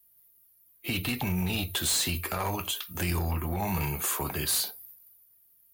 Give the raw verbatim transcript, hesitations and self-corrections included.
He didn't need to seek out the old woman for this.